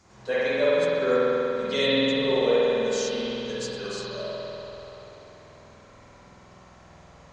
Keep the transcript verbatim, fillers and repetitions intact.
Taking up his crook, began to awaken the sheep that still slept.